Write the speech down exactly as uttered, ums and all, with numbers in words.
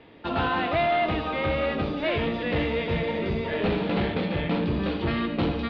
My head is getting hazy.